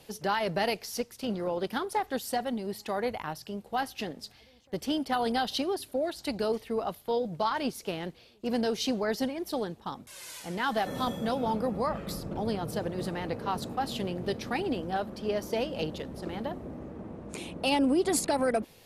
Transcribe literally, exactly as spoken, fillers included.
This diabetic sixteen-year-old, it comes after seven News started asking questions. The teen telling us she was forced to go through a full body scan even though she wears an insulin pump. And now that pump no longer works. Only on seven News, Amanda Koss questioning the training of T S A agents. Amanda? And we discovered a